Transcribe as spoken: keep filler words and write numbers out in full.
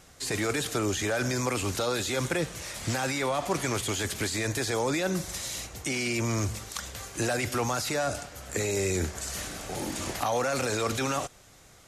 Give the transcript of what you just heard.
Exteriores producirá el mismo resultado de siempre. Nadie va porque nuestros expresidentes se odian y la diplomacia eh, ahora alrededor de una